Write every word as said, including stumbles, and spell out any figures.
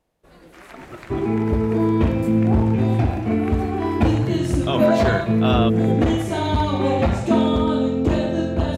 Oh, for sure. Um,